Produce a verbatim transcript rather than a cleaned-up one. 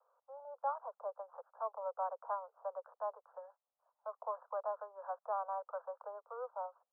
You need not have taken such trouble about accounts and expenditure. Of course, whatever you have done I perfectly approve of.